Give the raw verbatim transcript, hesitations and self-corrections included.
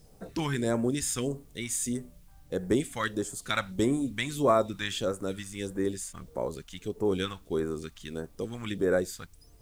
a torre, né? A munição em si é bem forte, deixa os caras bem, bem zoados, deixa as navezinhas deles. Uma pausa aqui que eu tô olhando coisas aqui, né? Então vamos liberar isso aqui.